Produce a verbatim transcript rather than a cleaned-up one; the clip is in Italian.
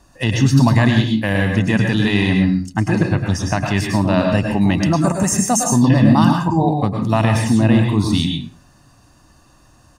è giusto magari eh, vedere delle, anche delle perplessità che escono da, dai commenti. Una perplessità secondo me macro la riassumerei così.